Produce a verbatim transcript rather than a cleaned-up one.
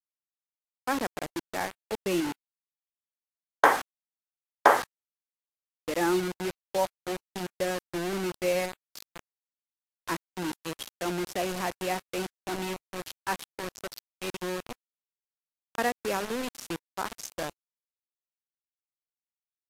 para praticar o bem. Grande força do universo, assim estamos a irradiar pensamentos às forças superiores para que a luz se faça